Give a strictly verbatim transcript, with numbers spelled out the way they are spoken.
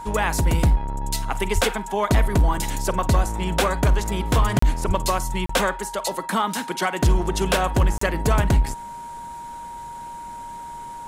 who asked me. I think it's different for everyone. Some of us need work, others need fun. Some of us need purpose to overcome. But try to do what you love when it's said and done.